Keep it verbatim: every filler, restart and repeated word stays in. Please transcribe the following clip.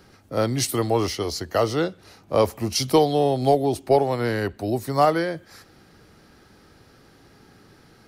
нищо не можеше да се каже. Включително много оспорвани полуфинали.